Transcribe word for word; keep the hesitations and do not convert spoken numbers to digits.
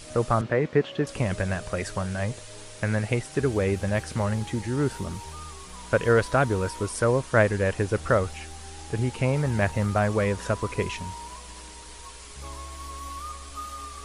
So Pompey pitched his camp in that place one night, and then hasted away the next morning to Jerusalem. But Aristobulus was so affrighted at his approach that he came and met him by way of supplication.